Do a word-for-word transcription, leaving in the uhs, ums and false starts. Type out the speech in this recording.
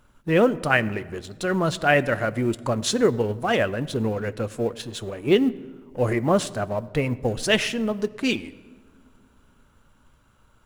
The untimely visitor must either have used considerable violence in order to force his way in, or he must have obtained possession of the key.